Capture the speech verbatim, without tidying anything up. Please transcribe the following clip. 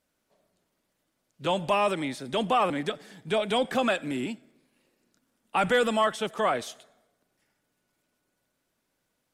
Don't bother me, he says. Don't bother me. Don't, don't, don't come at me. I bear the marks of Christ.